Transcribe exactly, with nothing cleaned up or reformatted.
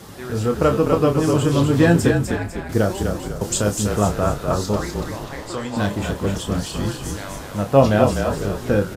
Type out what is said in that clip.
że prawdopodobnie może mamy więcej graczy w poprzednich latach albo są inne jakieś okoliczności. Natomiast te